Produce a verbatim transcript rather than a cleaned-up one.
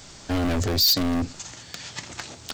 I don't know if they've seen